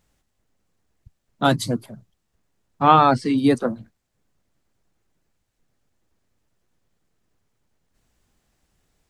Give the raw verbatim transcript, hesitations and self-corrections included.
अच्छा अच्छा। हाँ सही, ये तो है।